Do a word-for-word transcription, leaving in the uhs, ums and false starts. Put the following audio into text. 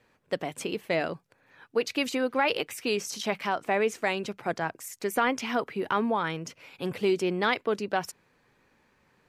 the better you feel, which gives you a great excuse to check out Very's range of products designed to help you unwind, including night body butter,